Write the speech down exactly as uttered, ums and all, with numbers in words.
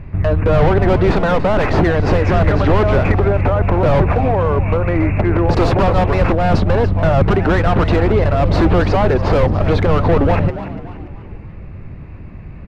And uh, we're going to go do some aerobatics here in Saint Simons, Georgia. Keep it in time for runway four, Bernie two zero one. So sprung on me at the last minute. Uh, pretty great opportunity, and I'm super excited. So I'm just going to record one hit.